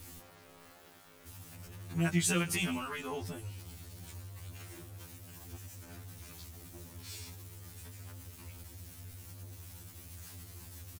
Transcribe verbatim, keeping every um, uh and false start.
Matthew seventeen, I'm going to read the whole thing.